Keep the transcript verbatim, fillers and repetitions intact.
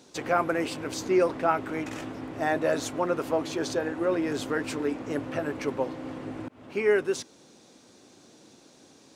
It's a combination of steel, concrete, and as one of the folks just said, it really is virtually impenetrable. Here, this